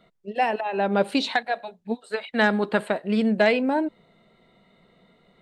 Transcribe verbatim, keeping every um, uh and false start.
لا لا لا، ما فيش حاجة بتبوظ، احنا متفائلين دايما.